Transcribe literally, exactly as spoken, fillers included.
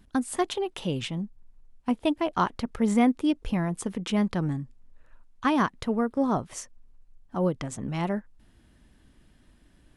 On such an occasion, I think I ought to present the appearance of a gentleman. I ought to wear gloves. Oh, it doesn't matter.